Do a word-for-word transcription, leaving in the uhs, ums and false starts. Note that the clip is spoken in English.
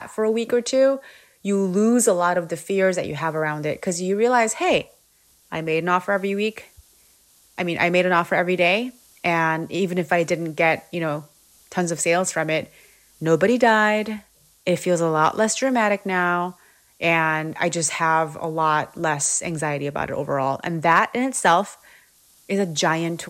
for a week or two, you lose a lot of the fears that you have around it because you realize, hey, I made an offer every week. I mean, I made an offer every day. And even if I didn't get, you know, tons of sales from it, nobody died. It feels a lot less dramatic now. And I just have a lot less anxiety about it overall. And that in itself is a giant